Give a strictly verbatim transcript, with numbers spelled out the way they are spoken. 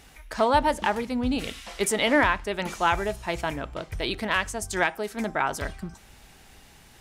Colab has everything we need. It's an interactive and collaborative Python notebook that you can access directly from the browser,